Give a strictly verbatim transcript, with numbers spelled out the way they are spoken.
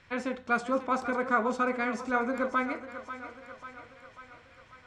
Class twelfth pass कर रखा है वो सारे कैंडिडेट्स के लिए आवेदन कर पाएंगे।